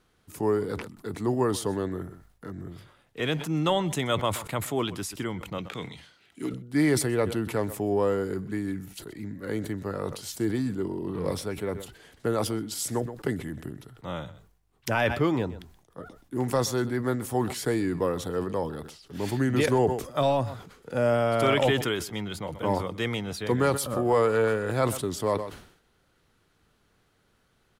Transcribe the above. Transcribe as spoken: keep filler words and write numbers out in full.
får ett, ett lår som en, en... Är det inte någonting med att man kan få lite skrumpnad pung? Jo, det är säkert att du kan få bli, jag är inte imponerad, steril och, och säkert att, men alltså snoppen krymper inte. Nej. Nej, pungen. Jo, fast det, men folk säger ju bara så här överlag att man får mindre snopp. Ja. Uh, Större klitoris, mindre snopp. Ja. Så. Det är minnesregel. De möts på uh, hälften så att